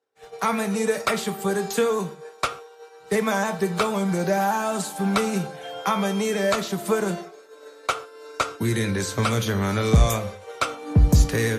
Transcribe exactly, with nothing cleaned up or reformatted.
I'ma need an extra for the two. They might have to go and build a house for me. I'ma need an extra for the. We done did so much around the law. Stay up.